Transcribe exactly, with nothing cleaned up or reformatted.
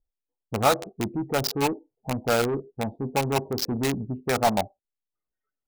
Braque et Picasso, quant à eux, vont cependant procéder différemment.